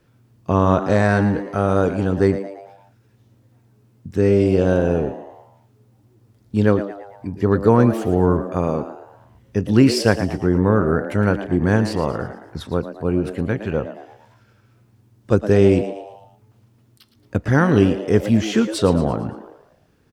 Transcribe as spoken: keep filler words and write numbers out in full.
Uh, and, uh, you know, they, they, uh, you know, they were going for uh, at least second-degree murder. It turned out to be manslaughter, is what, what he was convicted of. But they, apparently, if you shoot someone,